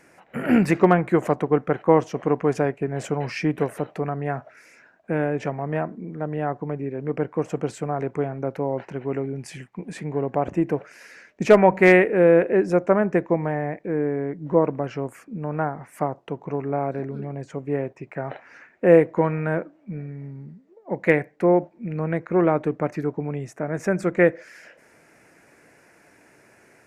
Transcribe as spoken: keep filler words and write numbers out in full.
Siccome anch'io ho fatto quel percorso, però poi sai che ne sono uscito, ho fatto una mia, eh, diciamo, la mia, la mia, come dire, il mio percorso personale poi è andato oltre quello di un sil- singolo partito. Diciamo che eh, esattamente come eh, Gorbaciov non ha fatto crollare l'Unione Sovietica e con mh, Occhetto non è crollato il Partito Comunista, nel senso che